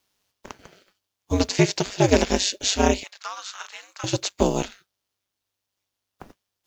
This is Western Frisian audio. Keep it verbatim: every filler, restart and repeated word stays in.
hûndertfyftich frijwilligers soargje dit alles sa rinnend as it spoar.